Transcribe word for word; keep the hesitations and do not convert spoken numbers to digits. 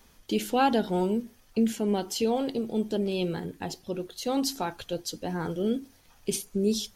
Die Forderung, Information im Unternehmen als Produktionsfaktor zu behandeln, ist nicht